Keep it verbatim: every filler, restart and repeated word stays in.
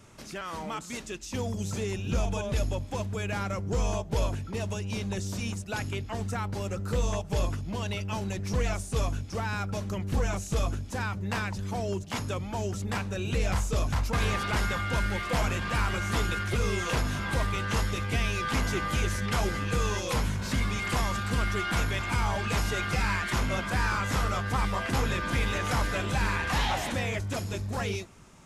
Jones. My bitch a choosy lover, never fuck without a rubber. Never in the sheets like it on top of the cover. Money on the dresser, drive a compressor. Top notch hoes get the most, not the lesser. Trash like the fuck for forty dollars in the club. Fucking up the game, bitch, it gets no love. She be cross country, giving all that she got. A thousand a papa pulling pillies off the lot. I smashed up the grave.